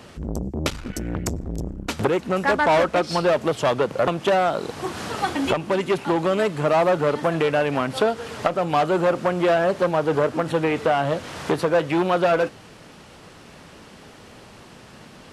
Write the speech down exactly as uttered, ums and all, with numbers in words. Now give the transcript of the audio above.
Break नंतर power talk मध्ये आपलं स्वागत। आमच्या कंपनीचे स्लोगन आहे घराला घर पण देणारी माणसं। आता माझं घर पण जे आहे तर माझं घर पण सगळं इथं आहे, ते सगळा जीव माझा अडक